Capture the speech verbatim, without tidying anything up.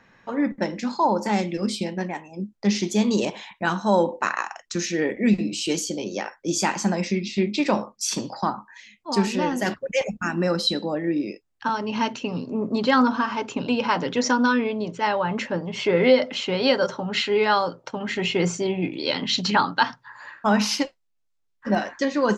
到日本之后，在留学的两年的时间里，然后把就是日语学习了一下，一下，相当于是是这种情况，就哦，是那在国内的话没有学过日语。啊，你还挺，你你这样的话还挺厉害的，就相当于你在完成学业学业的同时，要同时学习语言，是这样吧？哦，是的，就是我